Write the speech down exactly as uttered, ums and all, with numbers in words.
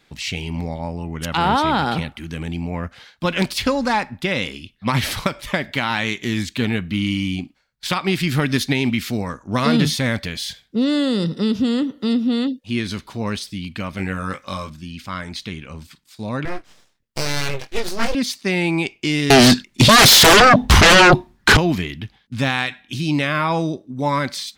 shame wall or whatever, ah. and say we can't do them anymore. But until that day, my fuck that guy is going to be, stop me if you've heard this name before, Ron mm. DeSantis. Mm, mm-hmm, mm-hmm. He is, of course, the governor of the fine state of Florida. And his latest thing is he's so pro-COVID that he now wants